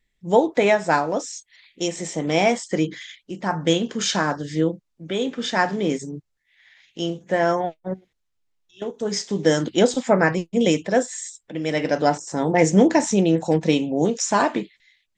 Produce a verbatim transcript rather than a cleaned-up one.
Voltei às aulas esse semestre e tá bem puxado, viu? Bem puxado mesmo. Então, eu estou estudando. Eu sou formada em letras, primeira graduação, mas nunca assim me encontrei muito, sabe?